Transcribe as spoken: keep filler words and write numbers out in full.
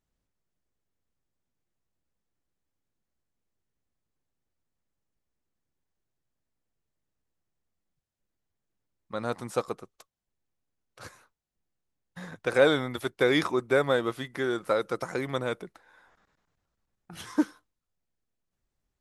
منهاتن سقطت. تخيل ان في التاريخ قدام هيبقى فيه كده تحرير منهاتن.